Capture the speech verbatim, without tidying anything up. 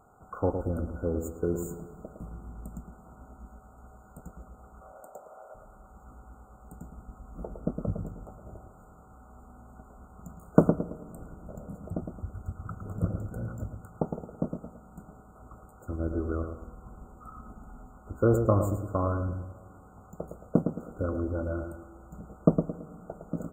copy and paste this. So maybe we'll, the first pass is fine, then we're gonna